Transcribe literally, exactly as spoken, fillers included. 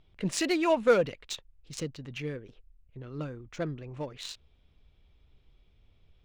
"Consider your verdict," he said to the jury, in a low, trembling voice.